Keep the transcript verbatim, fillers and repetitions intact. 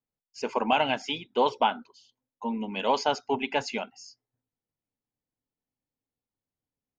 Se formaron así dos bandos, con numerosas publicaciones.